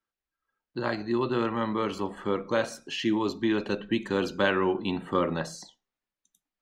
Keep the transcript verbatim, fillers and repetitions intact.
Like the other members of her class, she was built at Vickers Barrow in Furness.